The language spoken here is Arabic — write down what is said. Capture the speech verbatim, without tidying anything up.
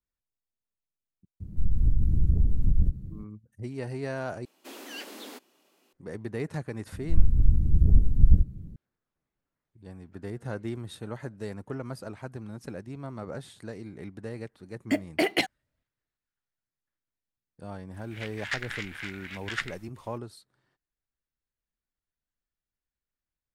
مم، هي هي أي- بدايتها كانت فين؟ يعني بدايتها دي مش الواحد ده، يعني كل ما اسال حد من الناس القديمه ما بقاش لاقي ال- البدايه جت جت منين. اه يعني هل هي حاجه في ال- في الموروث القديم خالص؟